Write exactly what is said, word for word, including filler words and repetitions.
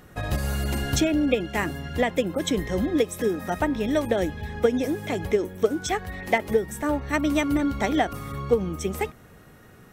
Trên nền tảng là tỉnh có truyền thống lịch sử và văn hiến lâu đời với những thành tựu vững chắc đạt được sau hai mươi lăm năm tái lập cùng chính sách